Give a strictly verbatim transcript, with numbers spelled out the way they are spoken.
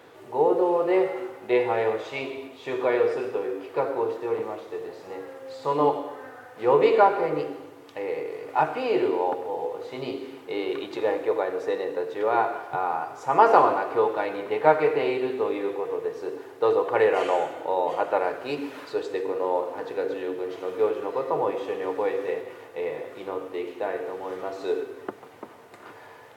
合同で礼拝をし集会をするという企画をしておりましてですね、その呼びかけに、えー、アピールをしに、えー、市ヶ谷教会の青年たちはさまざまな教会に出かけているということです。どうぞ彼らの働き、そしてこのはちがつじゅうくにちの行事のことも一緒に覚えて、えー、祈っていきたいと思います。